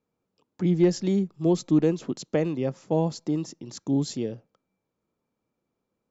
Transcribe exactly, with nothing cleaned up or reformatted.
previously most students would spend their four stints in schools here